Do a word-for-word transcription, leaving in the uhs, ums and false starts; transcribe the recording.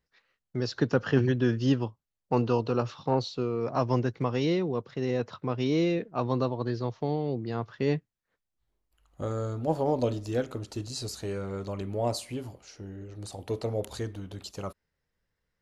Mais est-ce que tu as prévu de vivre en dehors de la France euh, avant d'être marié ou après être marié, avant d'avoir des enfants ou bien après? Euh, moi, vraiment, dans l'idéal, comme je t'ai dit, ce serait euh, dans les mois à suivre. Je, je me sens totalement prêt de, de quitter la